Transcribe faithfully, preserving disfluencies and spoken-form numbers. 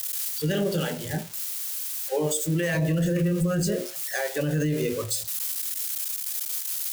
তোদের মতো নাকি? হ্যাঁ, ও স্কুলে একজনের সাথে প্রেম করেছে, একজনের সাথেই বিয়ে করছে।